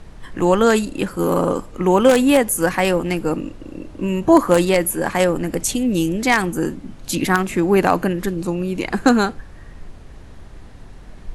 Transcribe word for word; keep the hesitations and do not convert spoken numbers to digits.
罗勒和罗勒叶子，还有那个嗯薄荷叶子，还有那个青柠，这样子挤上去，味道更正宗一点。呵呵